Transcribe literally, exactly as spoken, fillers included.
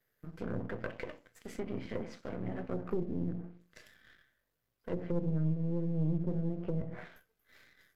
anche perché se si riesce a risparmiare qualcosina, poi fermando ovviamente non è che